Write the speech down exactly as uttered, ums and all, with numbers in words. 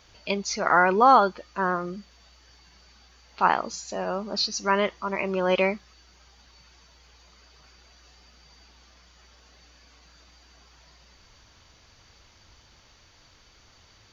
into our log um, files. So let's just run it on our emulator.